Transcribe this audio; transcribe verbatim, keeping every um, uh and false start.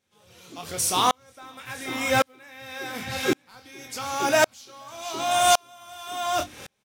آخه صاحبم علی ابن ابی طالب شد